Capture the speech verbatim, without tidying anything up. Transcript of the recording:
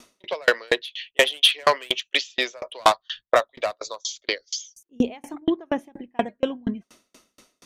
muito alarmante e a gente realmente precisa atuar para cuidar das nossas crianças. E essa multa vai ser aplicada pelo município?